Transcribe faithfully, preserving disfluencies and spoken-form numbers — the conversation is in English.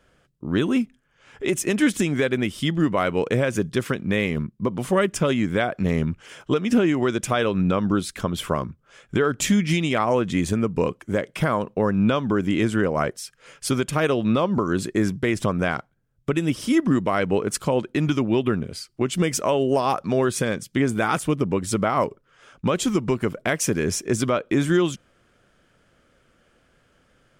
Really? It's interesting that in the Hebrew Bible, it has a different name. But before I tell you that name, let me tell you where the title Numbers comes from. There are two genealogies in the book that count or number the Israelites. So the title Numbers is based on that. But in the Hebrew Bible, it's called Into the Wilderness, which makes a lot more sense because that's what the book is about. Much of the book of Exodus is about Israel's